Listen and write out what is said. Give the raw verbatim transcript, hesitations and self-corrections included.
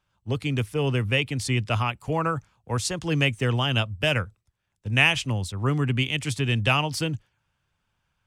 looking to fill their vacancy at the hot corner or simply make their lineup better. The Nationals are rumored to be interested in Donaldson,